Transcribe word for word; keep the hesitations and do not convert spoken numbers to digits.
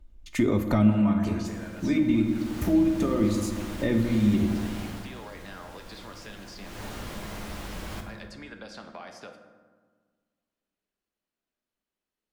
Street of Kano market where dey full tourists every year. Deal right now, like just from a sentiment standpoint. I, to me, the best time to buy stuff